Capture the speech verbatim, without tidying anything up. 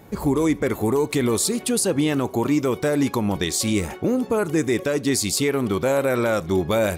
Juró y perjuró que los hechos habían ocurrido tal y como decía. Un par de detalles hicieron dudar a la Duval.